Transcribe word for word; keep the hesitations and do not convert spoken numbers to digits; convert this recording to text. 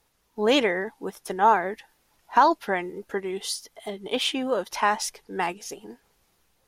Later, with Dinard, Halprin produced an issue of Task magazine.